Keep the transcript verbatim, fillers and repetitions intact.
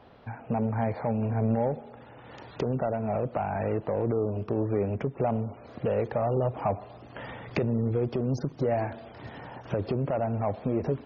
năm hai không hai mốt, chúng ta đang ở tại tổ đường tu viện Trúc Lâm để có lớp học kinh với chúng xuất gia. Và chúng ta đang học nghi thức